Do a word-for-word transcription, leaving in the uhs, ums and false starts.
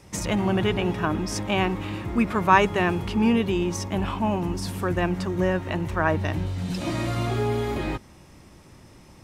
and limited incomes, and we provide them communities and homes for them to live and thrive in.